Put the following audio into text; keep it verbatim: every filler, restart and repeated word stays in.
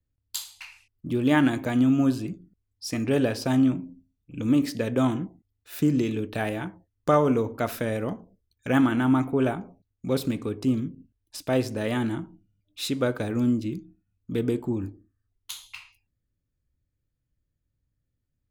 Juliana Kanyomozi, Cinderella Sanyu, Lumix Dadon, Philly Lutaya, Paulo Kafero, Rema Namakula, Bosmic Otim, Spice Diana, Shiba Karunji, Bebe Cool.